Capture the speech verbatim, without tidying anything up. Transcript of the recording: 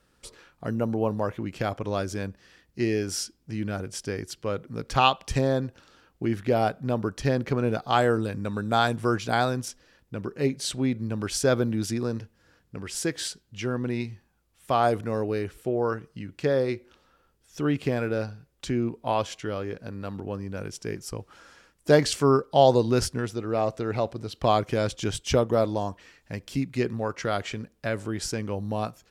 Our number one market we capitalize in is the United States. But in the top ten, we've got number ten coming into Ireland, number nine, Virgin Islands, number eight, Sweden, number seven, New Zealand, number six, Germany, five, Norway, four, U K, three, Canada, two, Australia, and number one, the United States. So thanks for all the listeners that are out there helping this podcast just chug right along and keep getting more traction every single month.